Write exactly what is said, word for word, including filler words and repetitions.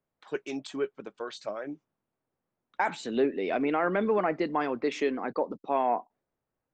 put into it for the first time? Absolutely. I mean, I remember when I did my audition, I got the part